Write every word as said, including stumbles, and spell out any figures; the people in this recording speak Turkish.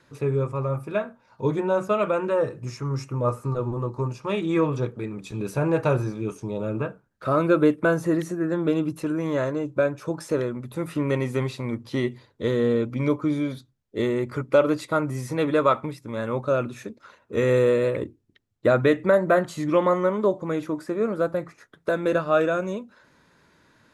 seviyor falan filan. O günden sonra ben de düşünmüştüm aslında bunu konuşmayı. İyi olacak benim için de. Sen ne tarz izliyorsun genelde? Kanka Batman serisi dedim beni bitirdin yani. Ben çok severim. Bütün filmlerini izlemişimdir ki e, bin dokuz yüz kırklarda çıkan dizisine bile bakmıştım yani o kadar düşün. E, Ya Batman ben çizgi romanlarını da okumayı çok seviyorum. Zaten küçüklükten beri hayranıyım.